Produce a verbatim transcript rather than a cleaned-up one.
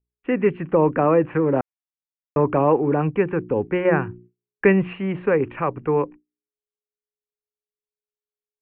这就是杜猴的厝啦。杜猴有人叫做杜伯啊，跟蟋蟀差不多。